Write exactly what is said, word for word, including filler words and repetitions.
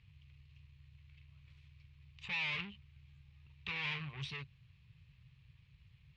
fall， 多无色。